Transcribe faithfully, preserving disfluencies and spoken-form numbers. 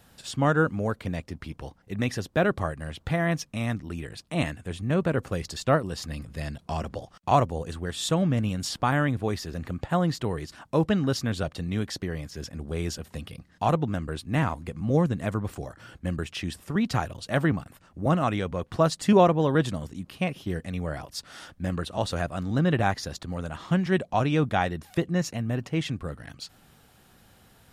Smarter, more connected people. It makes us better partners, parents, and leaders. And there's no better place to start listening than Audible. Audible is where so many inspiring voices and compelling stories open listeners up to new experiences and ways of thinking. Audible members now get more than ever before. Members choose three titles every month, one audiobook plus two Audible originals that you can't hear anywhere else. Members also have unlimited access to more than one hundred audio-guided fitness and meditation programs.